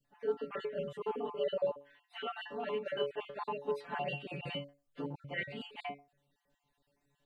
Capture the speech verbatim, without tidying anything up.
तो तो बड़े कमजोर हो गए हो, चलो मैं तुम्हारी मदद करता हूँ कुछ खाने के लिए। तो बोलता है ठीक है।